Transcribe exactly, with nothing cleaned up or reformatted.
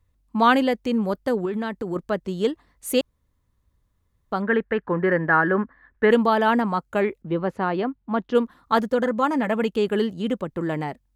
மாநிலத்தின் மொத்த உள்நாட்டு உற்பத்தியில் சேவை பங்களிப்பைக் கொண்டிருந்தாலும், பெரும்பாலான மக்கள் விவசாயம் மற்றும் அது தொடர்பான நடவடிக்கைகளில் ஈடுபட்டுள்ளனர்.